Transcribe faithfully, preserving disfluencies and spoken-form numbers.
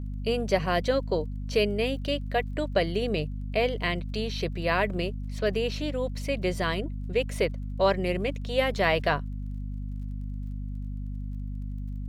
इन जहाजों को चेन्नई के कट्टुपल्ली में एल एंड टी शिपयार्ड में स्वदेशी रूप से डिज़ाइन, विकसित और निर्मित किया जाएगा।